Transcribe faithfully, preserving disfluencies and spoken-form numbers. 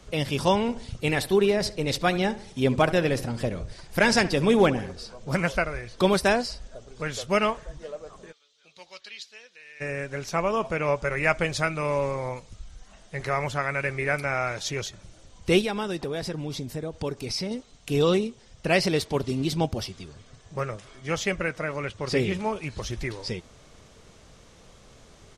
en Gijón, en Asturias, en España y en parte del extranjero. Fran Sánchez, muy buenas. Buenas tardes. ¿Cómo estás? Pues bueno, un poco triste de, del sábado, pero, pero ya pensando en que vamos a ganar en Miranda sí o sí. Te he llamado, y te voy a ser muy sincero, porque sé que hoy traes el sportinguismo positivo. Bueno, yo siempre traigo el sportinguismo sí. y positivo. Sí.